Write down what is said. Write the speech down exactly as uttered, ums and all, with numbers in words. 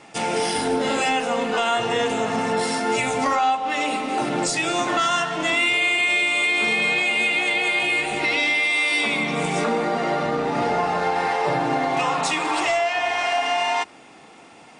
Little by little, you brought me to my knees. Don't you care?